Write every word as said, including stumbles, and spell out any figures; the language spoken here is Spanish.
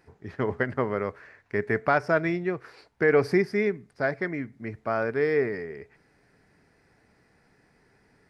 Y yo, bueno, pero ¿qué te pasa, niño? Pero sí, sí, sabes que mi- mis padres